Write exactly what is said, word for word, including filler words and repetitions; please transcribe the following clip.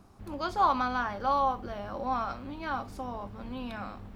หนูก็สอบมาหลายรอบแล้วอ่ะไม่อยากสอบแล้วเนี่ย